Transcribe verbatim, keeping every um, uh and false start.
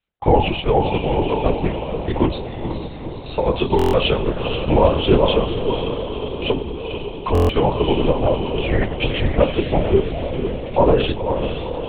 Comment je fais en ce moment? Écoute, ça va te donner la chair. Moi, j'ai la chair. Je... Quand je fais en ce moment, je suis pas très sans peu. Voilà, j'ai...